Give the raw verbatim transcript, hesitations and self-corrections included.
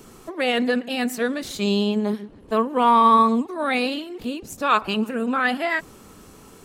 Random answer machine. The wrong brain keeps talking through my head.